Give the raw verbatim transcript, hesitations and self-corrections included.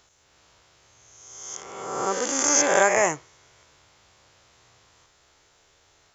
будем дружить дорогая